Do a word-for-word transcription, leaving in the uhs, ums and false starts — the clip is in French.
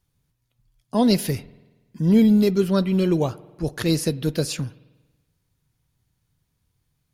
En effet, nul n'est besoin d'une loi pour créer cette dotation.